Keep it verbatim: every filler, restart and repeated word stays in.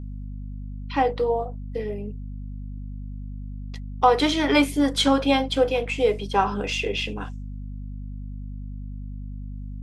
太多，对。哦，就是类似秋天，秋天去也比较合适，是吗？